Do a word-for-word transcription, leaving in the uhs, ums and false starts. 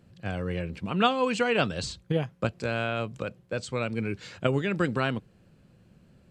uh, regarding tomorrow. I'm not always right on this. Yeah. But uh, but that's what I'm going to do. Uh, we're going to bring Brian